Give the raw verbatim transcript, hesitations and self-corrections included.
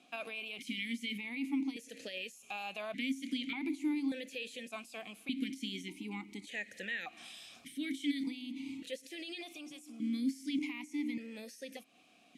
about radio tuners. They vary from place to place. Uh, there are basically arbitrary limitations on certain frequencies if you want to check them out. Fortunately, just tuning into things is mostly passive and mostly